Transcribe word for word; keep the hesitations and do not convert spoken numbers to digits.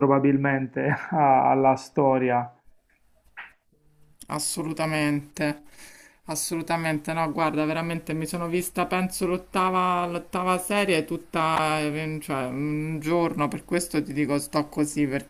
probabilmente a- alla storia. Assolutamente, assolutamente no, guarda, veramente mi sono vista, penso, l'ottava l'ottava serie tutta, eh, cioè un giorno, per questo ti dico sto così, perché